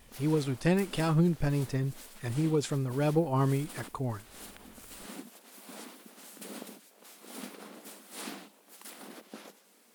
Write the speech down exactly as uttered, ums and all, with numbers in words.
He was Lieutenant Calhoun Pennington, and he was from the rebel army at Corinth.